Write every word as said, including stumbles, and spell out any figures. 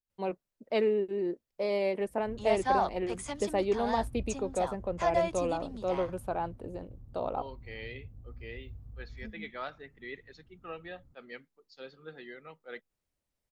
como el, el, el restaurante, el, perdón, 이어서 el desayuno 백삼십 미터 más típico que vas a 진정 encontrar en todo lado, en todos los 터널 진입입니다. restaurantes, en todo lado. Ok, ok. Pues fíjate que acabas de escribir. Eso aquí en Colombia también suele ser un desayuno, pero